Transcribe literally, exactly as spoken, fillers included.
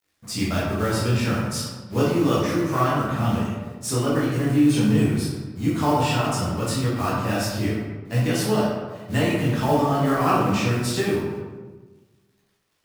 It's you by Progressive Insurance. Whether you love true crime or comedy, celebrity interviews or news, you call the shots on what's in your podcast queue. And guess what? Now you can call them on your auto insurance too.